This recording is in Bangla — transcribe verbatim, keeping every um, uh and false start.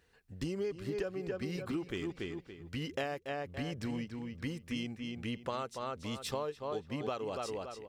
ডিমে ভিটামিন বি গ্রুপের বি এক, বি দুই, বি তিন, বি পাঁচ, বি ছয় ও বি বারো আছে।